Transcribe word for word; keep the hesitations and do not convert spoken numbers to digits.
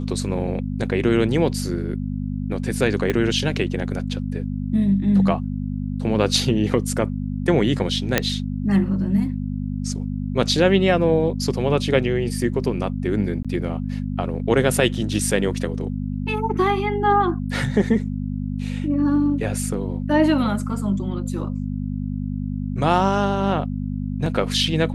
とそのなんかいろいろ荷物の手伝いとかいろいろしなきゃいけなくなっちゃって、うんうん、とか友達を使ってもいいかもしれないし。なるほどね。そう、まあ、ちなみにあのそう友達が入院することになってうんぬんっていうのはあの俺が最近実際に起きたこと。えー、大変だいやー、いやそう大丈夫なんですかその友達は。まあなんか不思議な